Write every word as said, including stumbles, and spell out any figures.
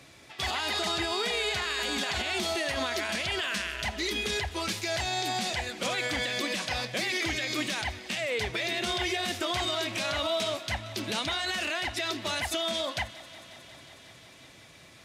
Antonio Villa y la gente de Macarena. Dime por qué. Oh, escucha, escucha, escucha, escucha. Ey, pero ya todo acabó. La mala racha pasó.